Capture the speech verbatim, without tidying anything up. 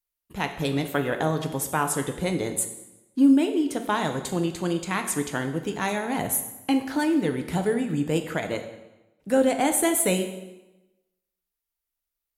Pack payment for your eligible spouse or dependents, you may need to file a twenty twenty tax return with the I R S and claim the Recovery Rebate Credit. Go to S S A